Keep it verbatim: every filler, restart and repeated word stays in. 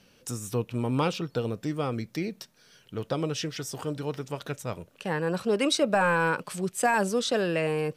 זאת ממש אלטרנטיבה אמיתית לאותם אנשים ששוכרים דירות לטווח קצר. כן, אנחנו יודעים שבקבוצה הזו של